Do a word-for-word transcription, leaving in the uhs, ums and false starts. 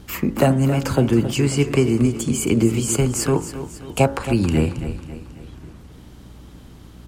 fut un des maîtres de Giuseppe de Nettis et de Vincenzo Caprile.